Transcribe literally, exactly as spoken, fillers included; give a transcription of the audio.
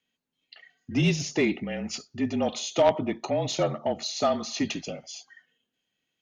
These statements did not stop the concern of some citizens.